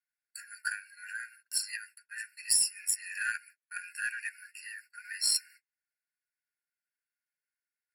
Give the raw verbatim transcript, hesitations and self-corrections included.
bakangura kugira ngo bari kwisinzira banzanire mu gihe bukomeye.